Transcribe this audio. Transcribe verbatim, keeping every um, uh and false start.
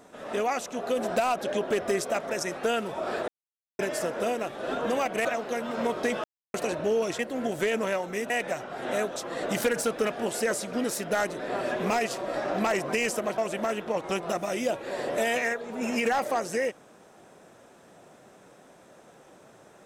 Eu acho que o candidato que o P T está apresentando, de Santana, não agrega, não tem propostas boas. Entra um governo realmente pega, é, e Feira de Santana, por ser a segunda cidade mais, mais densa, mais, mais importante da Bahia, é, irá fazer